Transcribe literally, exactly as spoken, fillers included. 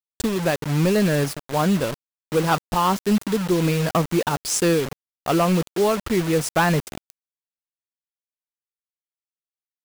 too that milliners wonder will have passed into the domain of the absurd, along with all previous vanities.